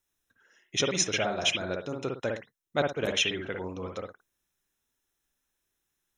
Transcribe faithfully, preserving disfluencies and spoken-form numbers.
És a biztos állás mellett döntöttek, mert öregségükre gondoltak.